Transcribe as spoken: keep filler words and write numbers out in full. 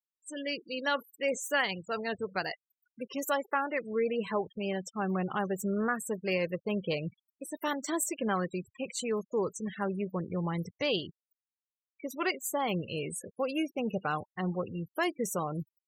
absolutely love this saying, so I'm going to talk about it. Because I found it really helped me in a time when I was massively overthinking. It's a fantastic analogy to picture your thoughts and how you want your mind to be. Because what it's saying is, what you think about and what you focus on